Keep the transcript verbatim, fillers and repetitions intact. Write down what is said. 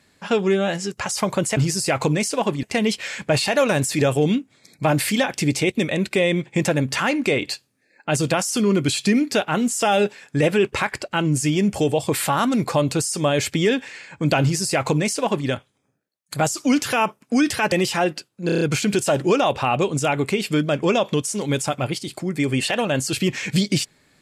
Sache, wo es passt vom Konzept. Hieß es ja, komm nächste Woche wieder. Ja nicht. Bei Shadowlands wiederum waren viele Aktivitäten im Endgame hinter einem Timegate. Also, dass du nur eine bestimmte Anzahl Level packt an Seen pro Woche farmen konntest zum Beispiel. Und dann hieß es ja, komm nächste Woche wieder. Was ultra, ultra, wenn ich halt eine bestimmte Zeit Urlaub habe und sage, okay, ich will meinen Urlaub nutzen, um jetzt halt mal richtig cool WoW Shadowlands zu spielen, wie ich